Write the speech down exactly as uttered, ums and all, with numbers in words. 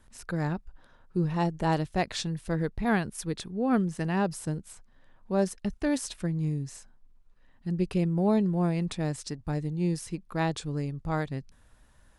Scrap, who had that affection for her parents which warms in absence, was athirst for news, and became more and more interested by the news he gradually imparted.